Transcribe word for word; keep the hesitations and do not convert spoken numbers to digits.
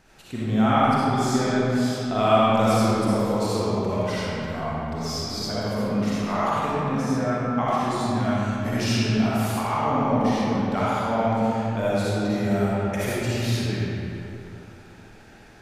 gemerkt, so ein bisschen, äh, dass wir uns auf Osteuropa beschränkt haben. Das ist einfach von Sprachkenntnis her, Abschlüssen her, Menschen mit Erfahrung, auch schon im Dachraum, äh, so der effektivste Weg.